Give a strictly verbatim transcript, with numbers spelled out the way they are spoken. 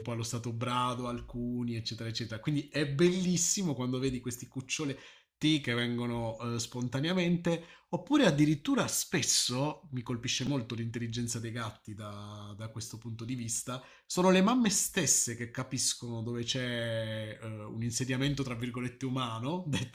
poi allo stato brado alcuni, eccetera eccetera. Quindi è bellissimo quando vedi questi cuccioletti che vengono eh, spontaneamente, oppure addirittura spesso mi colpisce molto l'intelligenza dei gatti da, da questo punto di vista, sono le mamme stesse che capiscono dove c'è eh, un insediamento tra virgolette umano, detto